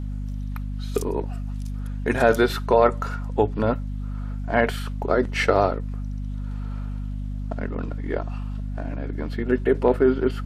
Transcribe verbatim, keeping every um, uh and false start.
So it has this cork opener and it's quite sharp. I don't know, yeah, and as you can see the tip of it is